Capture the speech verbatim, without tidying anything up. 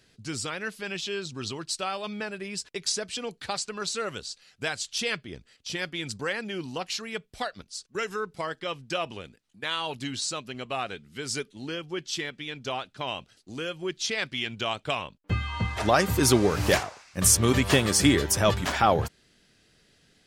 Designer finishes, resort-style amenities, exceptional customer service. That's Champion. Champion's brand new luxury apartments. River Park of Dublin. Now do something about it. Visit live with champion dot com. live with champion dot com. Life is a workout, and Smoothie King is here to help you power